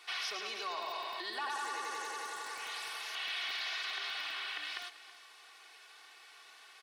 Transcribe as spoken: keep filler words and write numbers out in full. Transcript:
Sonido láser.